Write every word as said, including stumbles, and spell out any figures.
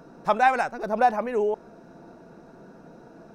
ทำได้ไหมล่ะถ้าเกิดทำได้ทำให้ดู